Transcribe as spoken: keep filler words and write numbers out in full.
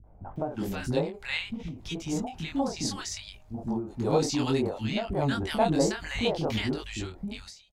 En phase de gameplay, Kitty et Clémence y sont essayés. Vous pouvez aussi redécouvrir une interview de Sam Lake, créateur du jeu, et aussi